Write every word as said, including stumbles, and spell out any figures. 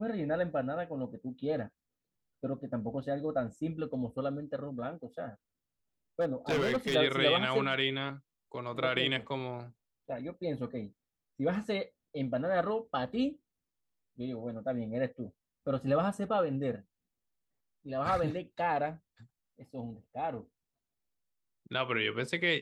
Puedes rellenar la empanada con lo que tú quieras, pero que tampoco sea algo tan simple como solamente arroz blanco, o sea. Bueno, se ve que si rellena hacer, una harina con otra harina pienso, es como... O sea, yo pienso que si vas a hacer empanada de arroz para ti, yo digo, bueno, está bien, eres tú. Pero si la vas a hacer para vender, y la vas a vender cara, eso es un descaro. No, pero yo pensé que